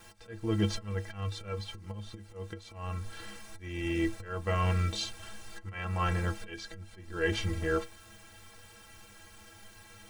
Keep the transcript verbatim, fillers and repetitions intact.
take a look at some of the concepts, but mostly focus on the bare bones command line interface configuration here.